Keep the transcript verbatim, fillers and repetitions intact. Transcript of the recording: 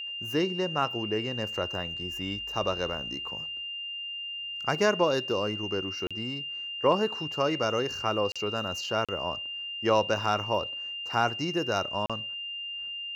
ذیل مقوله نفرت انگیزی طبقه بندی کن. اگر با ادعایی روبرو شدی، راه کوتاهی برای خلاص شدن از شر آن یا به هر حال تردید در آن